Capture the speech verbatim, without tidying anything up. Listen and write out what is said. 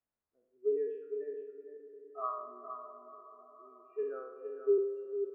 Like, video should, um, um, you should know, should know.